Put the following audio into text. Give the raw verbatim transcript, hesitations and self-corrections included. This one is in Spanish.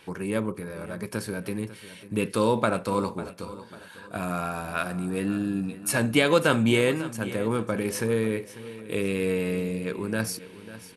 aburrida porque de verdad que esta ciudad tiene de todo para todos los gustos. Ah, a nivel... Santiago también, Santiago me parece eh, una,